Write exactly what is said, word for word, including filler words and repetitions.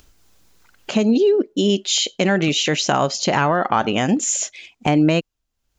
Can you each introduce yourselves to our audience and make